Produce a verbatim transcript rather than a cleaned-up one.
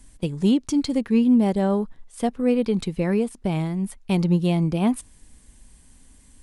They leaped into the green meadow, separated into various bands, and began dancing.